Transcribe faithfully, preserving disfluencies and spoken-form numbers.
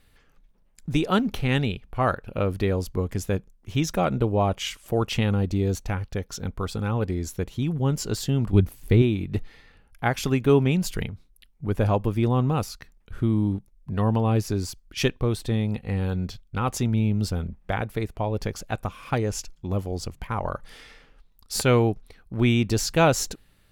The uncanny part of Dale's book is that he's gotten to watch four chan ideas, tactics, and personalities that he once assumed would fade actually go mainstream with the help of Elon Musk, who normalizes shitposting and Nazi memes and bad faith politics at the highest levels of power. So we discussed